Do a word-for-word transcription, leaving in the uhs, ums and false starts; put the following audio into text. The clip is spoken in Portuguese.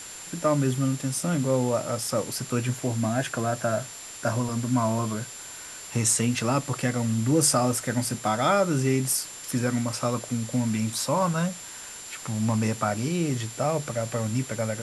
E tal, mesmo manutenção, igual a- a sa- o setor de informática lá tá, tá rolando uma obra recente lá, porque eram duas salas que eram separadas, e aí eles fizeram uma sala com, com um ambiente só, né? Tipo, uma meia parede e tal, pra, pra unir pra galera